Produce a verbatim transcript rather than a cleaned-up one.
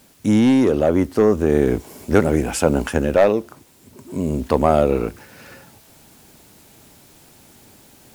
y el hábito de, de una vida sana en general, tomar